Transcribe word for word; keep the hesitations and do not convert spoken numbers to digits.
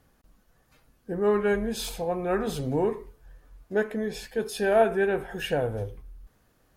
Imawlan-is ffɣen ɣer uzemmur mi akken i tefka ttiɛad i Rabaḥ u Caɛban.